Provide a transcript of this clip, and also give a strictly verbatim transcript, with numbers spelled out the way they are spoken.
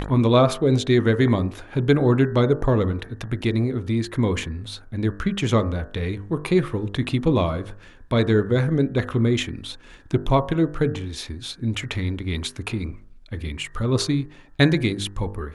on the last Wednesday of every month had been ordered by the Parliament at the beginning of these commotions, and their preachers on that day were careful to keep alive, by their vehement declamations, the popular prejudices entertained against the king, against prelacy, and against popery.